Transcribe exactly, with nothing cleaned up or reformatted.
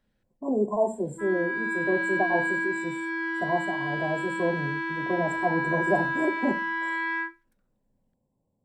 那你一开始是一直都知道自己是想要小孩的，还是说你你跟我差不多这样？